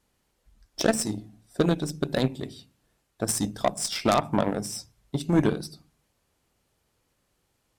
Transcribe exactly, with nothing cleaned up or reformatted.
Jessie findet es bedenklich, dass sie trotz Schlafmangels nicht müde ist.